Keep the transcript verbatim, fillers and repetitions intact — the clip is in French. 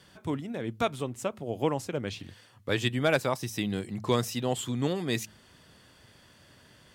Pauline n'avait pas besoin de ça pour relancer la machine. Bah, j'ai du mal à savoir si c'est une, une coïncidence ou non, mais